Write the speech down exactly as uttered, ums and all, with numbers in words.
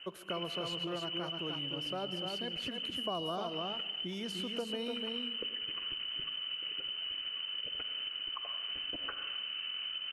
que ficava só segurando a cartolina, sabe? Eu sempre tive que falar, e isso também